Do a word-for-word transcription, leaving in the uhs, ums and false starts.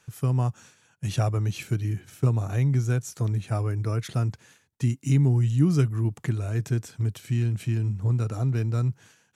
Firma. Ich habe mich für die Firma eingesetzt und ich habe in Deutschland die Emo User Group geleitet mit vielen, vielen hundert Anwendern.